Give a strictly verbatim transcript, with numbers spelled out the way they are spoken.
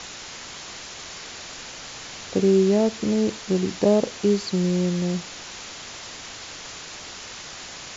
приятный ильдар измены